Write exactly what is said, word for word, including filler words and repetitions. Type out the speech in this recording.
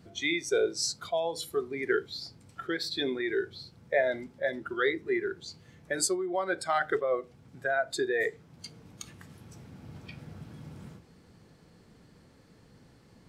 Jesus calls for leaders, Christian leaders, and, and great leaders. And so we want to talk about that today.